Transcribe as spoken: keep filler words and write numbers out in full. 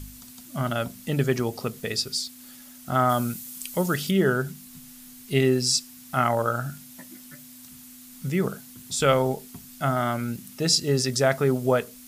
on an individual clip basis. Um, over here is our viewer. So um, this is exactly what